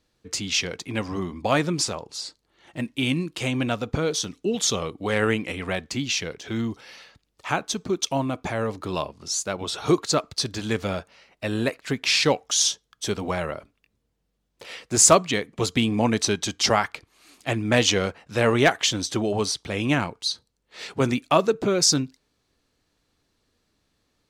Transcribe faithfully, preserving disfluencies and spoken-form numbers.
t-shirt in a room by themselves, and in came another person also wearing a red t-shirt who had to put on a pair of gloves that was hooked up to deliver electric shocks to the wearer. The subject was being monitored to track and measure their reactions to what was playing out. When the other person